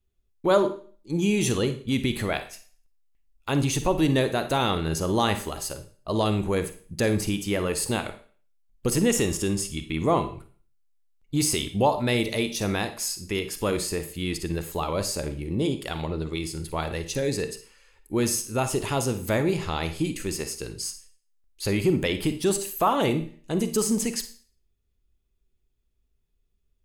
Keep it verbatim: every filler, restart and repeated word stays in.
Well, usually you'd be correct. And you should probably note that down as a life lesson, along with don't eat yellow snow. But in this instance, you'd be wrong. You see, what made H M X, the explosive used in the flower, so unique, and one of the reasons why they chose it, was that it has a very high heat resistance. So you can bake it just fine, and it doesn't explode.